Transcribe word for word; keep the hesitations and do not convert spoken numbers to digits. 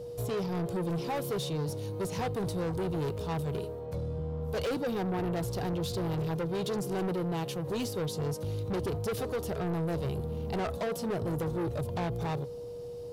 see how improving health issues was helping to alleviate poverty. But Abraham wanted us to understand how the region's limited natural resources make it difficult to earn a living and are ultimately the root of all problems.